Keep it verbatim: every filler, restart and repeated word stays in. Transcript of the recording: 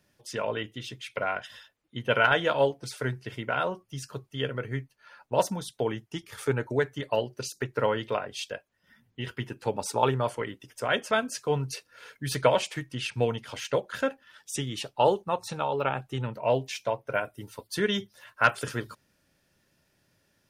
sozialethischen Gespräch. In der Reihe «Altersfreundliche Welt» diskutieren wir heute, was muss Politik für eine gute Altersbetreuung leisten. Ich bin der Thomas Wallimann von Ethik zweiundzwanzig und unser Gast heute ist Monika Stocker. Sie ist Altnationalrätin und Altstadträtin von Zürich. Herzlich willkommen.